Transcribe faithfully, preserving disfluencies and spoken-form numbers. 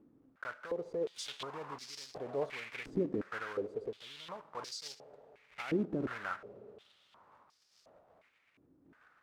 catorce se podría dividir entre dos o entre siete, pero el sesenta y uno no, por eso ahí termina.